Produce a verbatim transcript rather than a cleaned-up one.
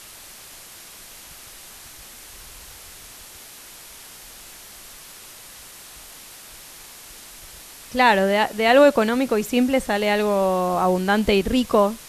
Claro, de, de algo económico y simple sale algo abundante y rico,